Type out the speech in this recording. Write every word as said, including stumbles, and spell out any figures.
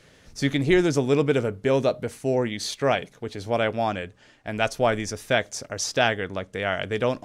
So you can hear there's a little bit of a build-up before you strike, which is what I wanted, and that's why these effects are staggered like they are. They don't